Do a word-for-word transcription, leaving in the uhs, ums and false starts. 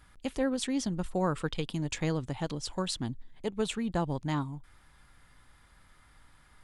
If there was reason before for taking the trail of the Headless Horseman, it was redoubled now.